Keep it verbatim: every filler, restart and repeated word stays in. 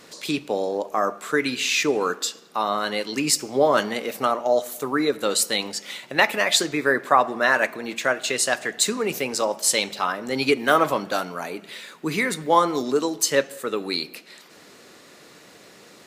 people are pretty short on at least one, if not all three of those things. And that can actually be very problematic when you try to chase after too many things all at the same time, then you get none of them done right. Well, here's one little tip for the week.